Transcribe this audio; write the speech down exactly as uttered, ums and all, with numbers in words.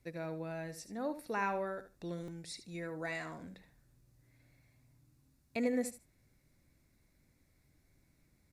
ago was, no flower blooms year-round. And in this